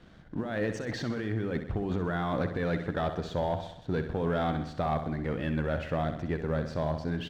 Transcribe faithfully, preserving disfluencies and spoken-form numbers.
Right, it's like somebody who like pulls around, like they like forgot the sauce, so they pull around and stop and then go in the restaurant to get the right sauce, and it's